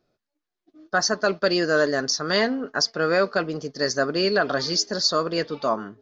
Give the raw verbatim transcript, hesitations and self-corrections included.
Passat el període de llançament, es preveu que el vint-i-tres d'abril el registre s'obri a tothom.